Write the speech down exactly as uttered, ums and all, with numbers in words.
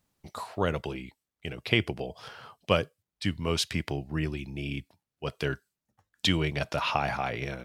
incredibly, you know, capable, but do most people really need what they're doing at the high, high end?